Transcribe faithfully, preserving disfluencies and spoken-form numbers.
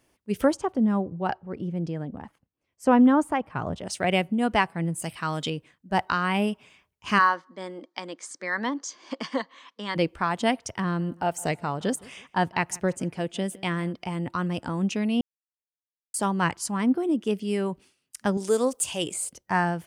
we first have to know what we're even dealing with. So I'm no psychologist, right? I have no background in psychology, but I have been an experiment and a project um, of psychologists, of experts and coaches, and and on my own journey, so much. So I'm going to give you a little taste of